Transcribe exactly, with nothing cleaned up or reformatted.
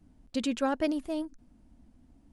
Did you drop anything?